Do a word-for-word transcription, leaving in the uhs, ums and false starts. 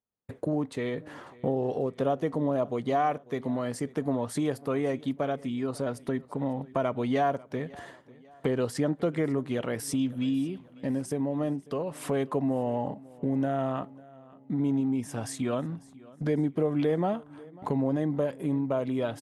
escuche o, o trate como de apoyarte, como decirte como sí, estoy aquí para ti, o sea, estoy como para apoyarte, pero siento que lo que recibí en ese momento fue como una minimización de mi problema, como una inva- invalidación